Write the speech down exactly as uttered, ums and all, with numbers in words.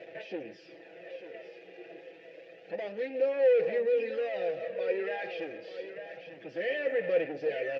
actions. Come on, we know if you really love by your actions. Because everybody can say, I love